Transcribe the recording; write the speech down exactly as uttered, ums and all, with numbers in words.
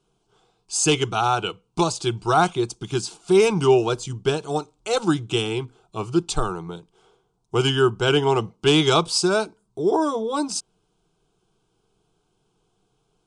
Say goodbye to busted brackets because FanDuel lets you bet on every game of the tournament. Whether you're betting on a big upset or a one